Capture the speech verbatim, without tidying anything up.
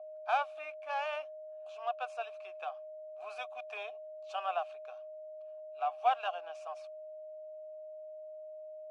Africa, je m'appelle Salif Keita. Vous écoutez Channel Africa, la voix de la Renaissance.